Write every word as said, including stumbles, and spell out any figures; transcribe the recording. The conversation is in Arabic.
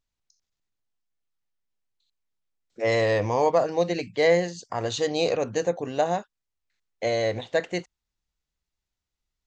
آه، ما هو بقى الموديل الجاهز علشان يقرا الداتا كلها، آه، محتاج تدفع.